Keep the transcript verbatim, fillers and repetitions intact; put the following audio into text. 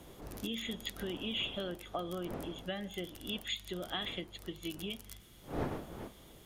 Исыӡқәа ишәҳәалак ҟалоит, избанзар, иԥшӡоу ахьӡқәа зегьы